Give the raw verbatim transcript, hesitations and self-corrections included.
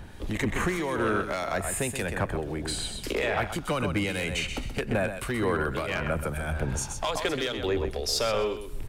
You can pre-order, uh, I think, in a couple of weeks. Yeah. I keep going to B and H, hitting that pre-order button, yeah. Nothing happens. Oh, it's going to be unbelievable. So